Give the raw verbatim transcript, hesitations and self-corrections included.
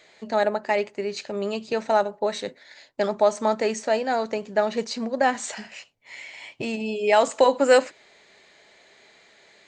Então era uma característica minha que eu falava: "Poxa, eu não posso manter isso aí não, eu tenho que dar um jeito de mudar", sabe. E aos poucos eu fu